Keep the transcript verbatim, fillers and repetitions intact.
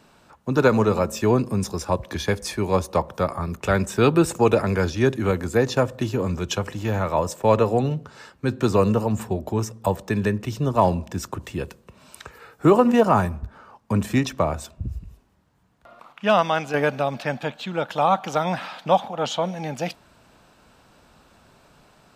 Unter der Moderation unseres Hauptgeschäftsführers Doktor Arndt Klein-Zirbes wurde engagiert über gesellschaftliche und wirtschaftliche Herausforderungen mit besonderem Fokus auf den ländlichen Raum diskutiert. Hören wir rein und viel Spaß. Ja, meine sehr geehrten Damen und Herren, Petula Clark sang noch oder schon in den sechzigern